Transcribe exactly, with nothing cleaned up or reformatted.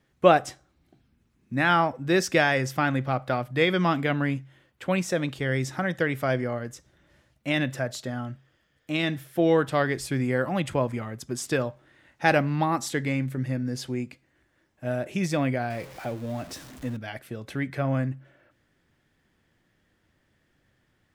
But now this guy has finally popped off. David Montgomery, twenty-seven carries, one hundred thirty-five yards, and a touchdown, and four targets through the air. Only twelve yards, but still had a monster game from him this week. Uh, he's the only guy I want in the backfield. Tariq Cohen.